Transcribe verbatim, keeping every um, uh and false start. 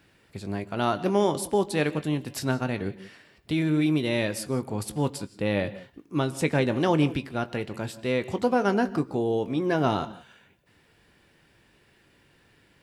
けじゃないから、でもスポーツやることによってつながれるっていう意味ですごいこうスポーツって、まあ、世界でもねオリンピックがあったりとかして言葉がなくこうみんなが